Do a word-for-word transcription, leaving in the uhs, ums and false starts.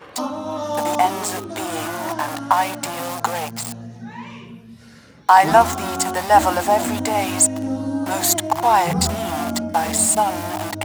ends up being an ideal grace. I love thee to the level of every day's most quiet need, thy sun